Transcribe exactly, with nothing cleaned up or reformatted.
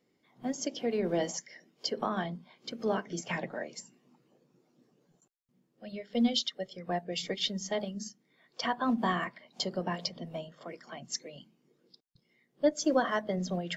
and security risk to on to block these categories. When you're finished with your web restriction settings, tap on Back to go back to the main FortiClient screen. Let's see what happens when we